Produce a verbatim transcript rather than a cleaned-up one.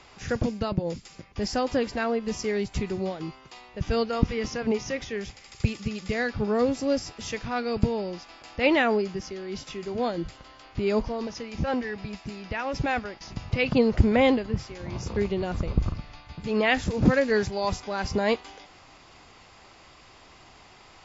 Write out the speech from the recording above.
triple-double. The Celtics now lead the series two to one. The Philadelphia seventy-sixers beat the Derrick Rose-less Chicago Bulls. They now lead the series two to one. The Oklahoma City Thunder beat the Dallas Mavericks, taking command of the series three to nothing. The Nashville Predators lost last night